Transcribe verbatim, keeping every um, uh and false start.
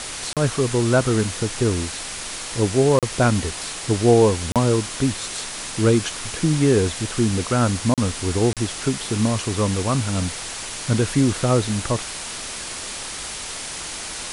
decipherable labyrinth of hills. A war of bandits, a war of wild beasts, raged for two years between the Grand Monarch with all his troops and marshals on the one hand, and a few thousand pot